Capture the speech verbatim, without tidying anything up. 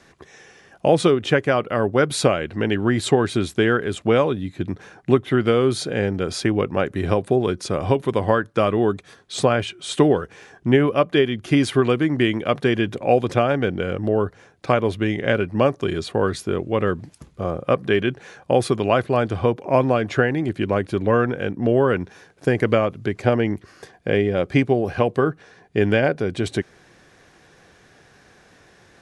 Also, check out our website. Many resources there as well. You can look through those and uh, see what might be helpful. It's uh, hopefortheheart.org slash store. New updated Keys for Living being updated all the time, and uh, more titles being added monthly as far as the what are uh, updated. Also, the Lifeline to Hope online training, if you'd like to learn and more and think about becoming a uh, people helper in that. Uh, just to